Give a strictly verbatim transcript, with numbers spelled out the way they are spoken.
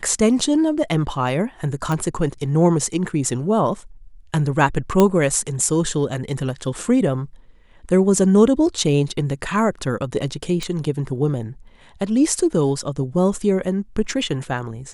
extension of the empire and the consequent enormous increase in wealth, and the rapid progress in social and intellectual freedom, there was a notable change in the character of the education given to women, at least to those of the wealthier and patrician families.